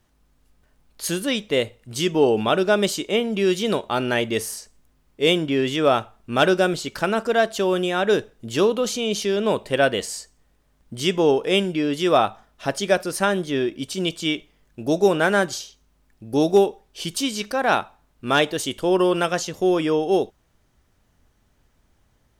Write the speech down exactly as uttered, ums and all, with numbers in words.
続いて、次房丸亀市遠隆寺の案内です。遠隆寺は丸亀市金倉町にある浄土真宗の寺です。次房遠隆寺ははちがつさんじゅういちにちごごしちじ、ごごしちじから毎年灯籠流し法要を